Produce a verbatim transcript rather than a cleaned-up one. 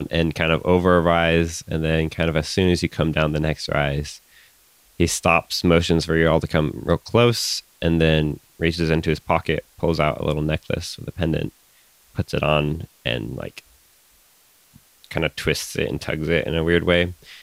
and kind of over a rise. And then kind of as soon as you come down the next rise, he stops, motions for you all to come real close, and then reaches into his pocket, pulls out a little necklace with a pendant, puts it on, and like kind of twists it and tugs it in a weird way.